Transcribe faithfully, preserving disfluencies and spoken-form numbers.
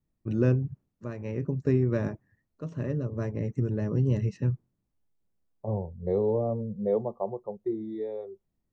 Mình lên vài ngày ở công ty và có thể là vài ngày thì mình làm ở nhà thì sao? Ồ, nếu um, nếu mà có một công ty